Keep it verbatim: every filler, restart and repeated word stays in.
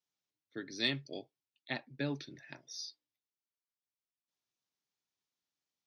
For example, at Belton House.